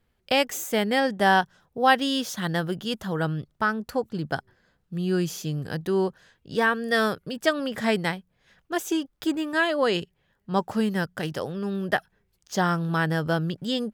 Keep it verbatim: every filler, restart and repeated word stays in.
X ꯆꯦꯅꯦꯜꯗ ꯋꯥꯔꯤ ꯁꯥꯅꯕꯒꯤ ꯊꯧꯔꯝ ꯄꯥꯡꯊꯣꯛꯂꯤꯕ ꯃꯤꯑꯣꯏꯁꯤꯡ ꯑꯗꯨ ꯌꯥꯝꯅ ꯃꯤꯆꯪ ꯃꯤꯈꯥꯏ ꯅꯥꯏ, ꯃꯁꯤ ꯀꯤꯅꯤꯡꯉꯥꯏ ꯑꯣꯏ꯫ ꯃꯈꯣꯏꯅ ꯀꯩꯗꯧꯅꯨꯡꯗ ꯆꯥꯡ ꯃꯥꯟꯅꯕ ꯃꯤꯠꯌꯦꯡ